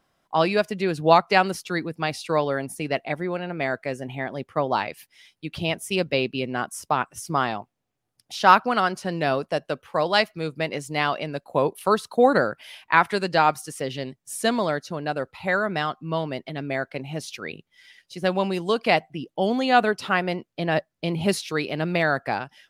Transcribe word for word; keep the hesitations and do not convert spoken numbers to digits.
All you have to do is walk down the street with my stroller and see that everyone in America is inherently pro-life. You can't see a baby and not spot, smile. Schock went on to note that the pro-life movement is now in the, quote, first quarter after the Dobbs decision, similar to another paramount moment in American history. She said, when we look at the only other time in in, a, in history in America